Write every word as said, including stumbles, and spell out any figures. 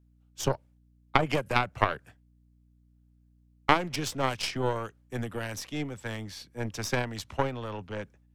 So I get that part. I'm just not sure in the grand scheme of things, and to Sammy's point a little bit,